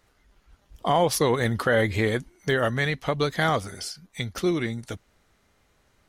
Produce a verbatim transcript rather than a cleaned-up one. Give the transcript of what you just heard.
Also in Craighead there are many public houses, including the